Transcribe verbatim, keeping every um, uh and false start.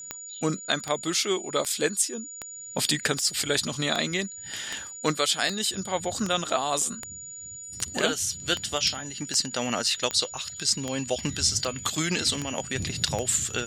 und ein paar Büsche oder Pflänzchen. Auf die kannst du vielleicht noch näher eingehen. Und wahrscheinlich in ein paar Wochen dann Rasen. Oder? Ja, das wird wahrscheinlich ein bisschen dauern. Also ich glaube so acht bis neun Wochen, bis es dann grün ist und man auch wirklich drauf äh,